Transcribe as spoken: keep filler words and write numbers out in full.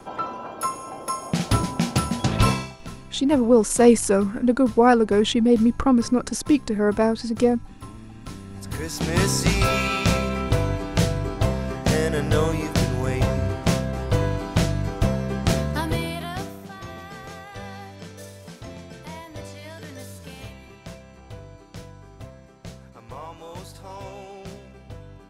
She never will say so, and a good while ago she made me promise not to speak to her about it again. It's Christmas Eve, and I know you've been waiting. I made a fire, and the children escaped. I'm almost home.